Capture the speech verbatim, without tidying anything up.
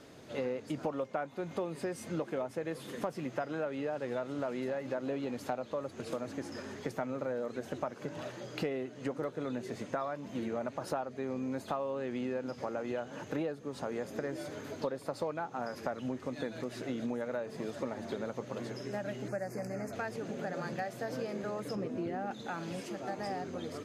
Eh, y por lo tanto entonces lo que va a hacer es facilitarle la vida, alegrarle la vida y darle bienestar a todas las personas que, que están alrededor de este parque, que yo creo que lo necesitaban y van a pasar de un estado de vida en el cual había riesgos, había estrés por esta zona, a estar muy contentos y muy agradecidos con la gestión de la corporación. La recuperación del espacio, Bucaramanga está siendo sometida a mucha tala de árboles.